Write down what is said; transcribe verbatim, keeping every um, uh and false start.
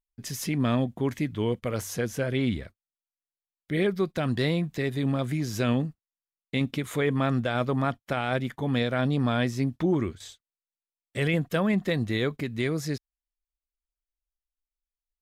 de Simão, o curtidor, para Cesareia. Pedro também teve uma visão em que foi mandado matar e comer animais impuros. Ele então entendeu que Deus